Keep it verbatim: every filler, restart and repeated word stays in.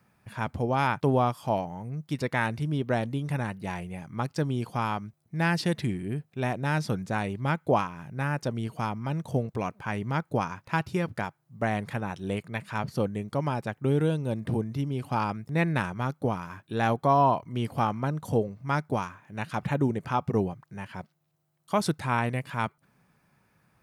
นะครับเพราะว่าตัวของกิจการที่มีแบรนดิ้งขนาดใหญ่เนี่ยมักจะมีความน่าเชื่อถือและน่าสนใจมากกว่าน่าจะมีความมั่นคงปลอดภัยมากกว่าถ้าเทียบกับแบรนด์ขนาดเล็กนะครับส่วนหนึ่งก็มาจากด้วยเรื่องเงินทุนที่มีความแน่นหนามากกว่าแล้วก็มีความมั่นคงมากกว่านะครับถ้าดูในภาพรวมนะครับข้อสุดท้ายนะครับ